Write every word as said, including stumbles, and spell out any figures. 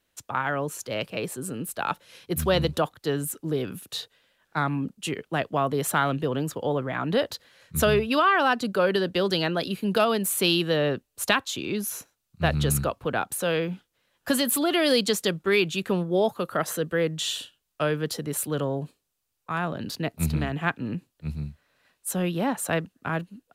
spiral staircases and stuff. It's where the doctors lived, um, du- like while the asylum buildings were all around it. Mm-hmm. So you are allowed to go to the building and like you can go and see the statues that mm-hmm. just got put up. So because it's literally just a bridge, you can walk across the bridge over to this little island next mm-hmm. to Manhattan. Mm-hmm. So yes, I I